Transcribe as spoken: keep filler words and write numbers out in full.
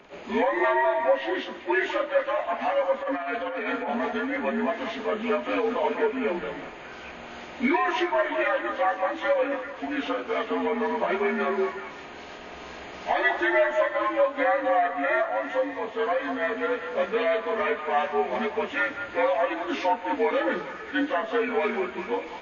भनेपछि अलिकति सक्ने पऱ्यो नि, तिन चार सय